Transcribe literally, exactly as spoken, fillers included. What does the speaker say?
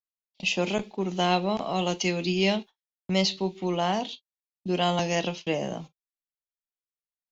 Això recordava a la teoria més popular durant la Guerra Freda.